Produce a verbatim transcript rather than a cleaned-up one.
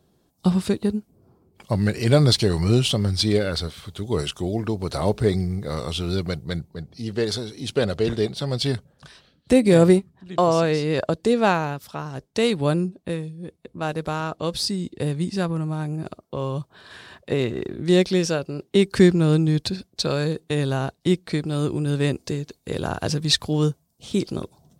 og forfølger den. Og men enderne skal jo mødes, som man siger, altså du går i skole, du er på dagpenge og, og så videre, men, men, men I, I spænder bæltet ind, som man siger. Det gør vi, og, øh, og det var fra day one, øh, var det bare opsige avisabonnement og øh, virkelig sådan, ikke købe noget nyt tøj, eller ikke købe noget unødvendigt, eller altså vi skruede helt ned.